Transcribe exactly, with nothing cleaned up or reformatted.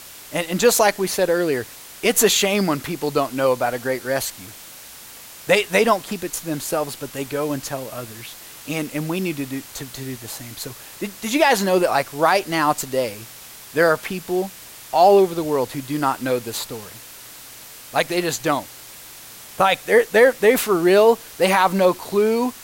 And, and just like we said earlier, it's a shame when people don't know about a great rescue. They they don't keep it to themselves, but they go and tell others. And and we need to do to, to do the same. So did, did you guys know that like right now today, there are people all over the world who do not know this story? Like they just don't. Like they're they're they for real, they have no clue